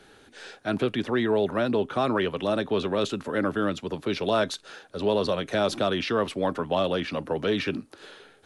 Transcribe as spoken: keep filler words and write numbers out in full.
And fifty-three-year-old Randall Connery of Atlantic was arrested for interference with official acts, as well as on a Cass County Sheriff's warrant for violation of probation.